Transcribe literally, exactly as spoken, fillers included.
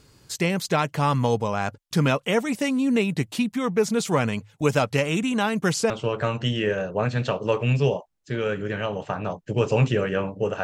Stamps dot com mobile app to mail everything you need to keep your business running with up to eighty-nine percent. 说刚毕业完全找不到工作，这个有点让我烦恼。不过总体而言，我的还